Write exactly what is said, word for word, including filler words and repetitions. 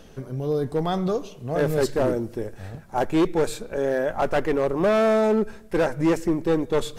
En modo de comandos, ¿no? Efectivamente. Aquí, pues, eh, ataque normal, tras diez intentos